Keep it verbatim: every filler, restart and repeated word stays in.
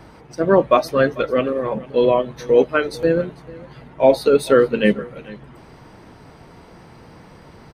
Several bus lines that run along Trollheimsveien also serve the neighborhood.